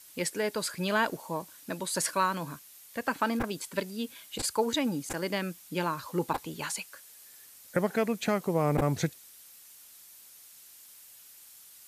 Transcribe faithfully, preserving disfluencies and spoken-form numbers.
jestli je to schnilé ucho nebo seschlá noha. Teta Fanny navíc tvrdí, že z kouření se lidem dělá chlupatý jazyk. Eva Kadlčáková nám před